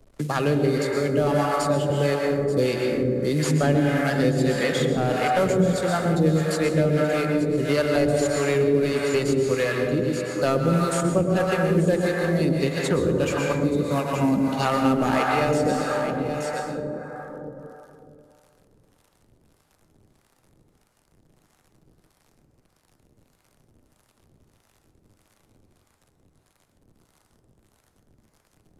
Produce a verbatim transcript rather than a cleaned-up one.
ভালোই লেগেছিল। এটা আমার কাছে আসলে ইন্সপায়ারিং মনে হয়েছে বেশ। আর এটাও শুনেছিলাম যে হচ্ছে এটাও নাকি রিয়েল লাইফ স্টোরির উপরেই বেস করে আর কি। তা বন্ধু, সুপার থার্টি মুভিটাকে তুমি দেখেছো? এটা সম্পর্কে কি তোমার কোনো ধারণা বা আইডিয়া আছে? আইডিয়া আছে